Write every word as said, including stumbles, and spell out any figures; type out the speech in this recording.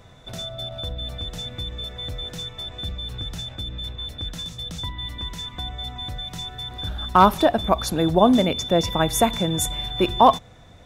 After approximately one minute thirty-five seconds, the